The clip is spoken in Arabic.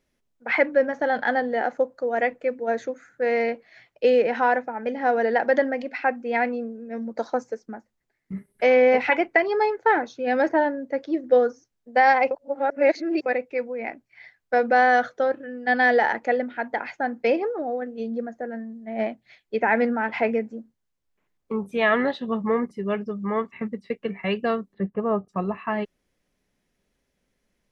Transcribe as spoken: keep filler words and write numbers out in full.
باحب مثلًا أنا اللي أفُك وأركّب وأشوف إيه هاعرف أعملها والّا لأ، بدل ما أجيب حد يعني م متخصص مثلًا. آآ حاجات تانية ما ينفعش، يعني مثلًا تكييف باظ، ده أكيد ما باعرفش وأركّبه يعني، فباختار إن أنا لأ، أكلّم حد أحسن فاهم وهو اللي ييجي مثلًا يتعامل مع الحاجة دي. انتي عاملة شبه مامتي برضو، ماما بتحب تفك الحاجة وتركبها وتصلحها.